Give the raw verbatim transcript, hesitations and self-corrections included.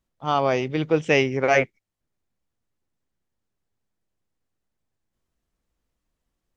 हाँ भाई, बिल्कुल सही, राइट।